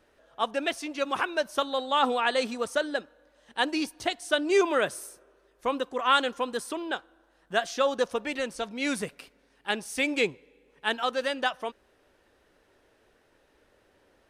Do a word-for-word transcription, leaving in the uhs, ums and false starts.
of the Messenger Muhammad sallallahu alayhi wasallam. And these texts are numerous from the Quran and from the Sunnah that show the forbiddance of music and singing. And other than that, from